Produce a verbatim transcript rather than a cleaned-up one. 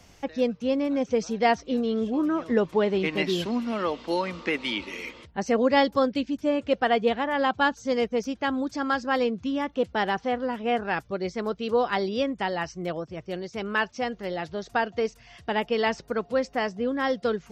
a quien tiene necesidad y ninguno lo puede impedir. Nessuno lo può impedire. Asegura el pontífice que para llegar a la paz se necesita mucha más valentía que para hacer la guerra. Por ese motivo alienta las negociaciones en marcha entre las dos partes para que las propuestas de un alto el